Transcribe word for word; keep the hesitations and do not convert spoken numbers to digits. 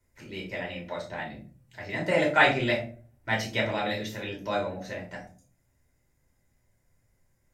liikkeelle ja niin poispäin. Niin esitän teille kaikille Magicia pelaaville ystäville toivomuksen, että